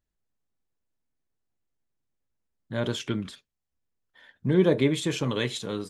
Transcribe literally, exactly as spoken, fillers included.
Ja, das stimmt. Nö, da gebe ich dir schon recht. Also